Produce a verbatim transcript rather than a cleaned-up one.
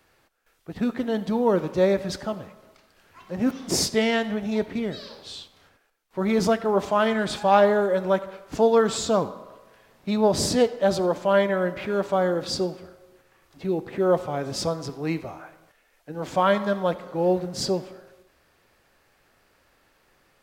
But who can endure the day of his coming? And who can stand when he appears? For he is like a refiner's fire and like fuller's soap. He will sit as a refiner and purifier of silver. And he will purify the sons of Levi and refine them like gold and silver.